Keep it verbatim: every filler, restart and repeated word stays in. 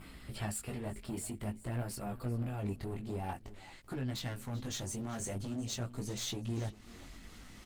egyházkerület készítette el az alkalomra a liturgiát. Különösen fontos az ima az egyén és a közösség élet